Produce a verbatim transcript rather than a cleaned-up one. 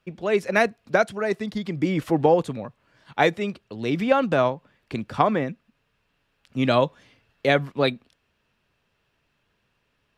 he plays, and that that's what I think he can be for Baltimore. I think Le'Veon Bell can come in, you know, every, like